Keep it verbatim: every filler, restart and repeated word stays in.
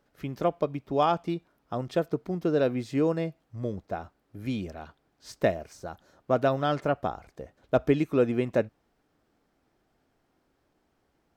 fin troppo abituati, a un certo punto della visione muta, vira, sterza, va da un'altra parte. La pellicola diventa